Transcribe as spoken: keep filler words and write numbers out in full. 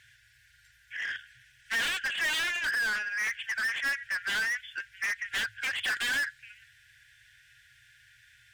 Well, the film, um, American Iron, The Rise of American Outpost,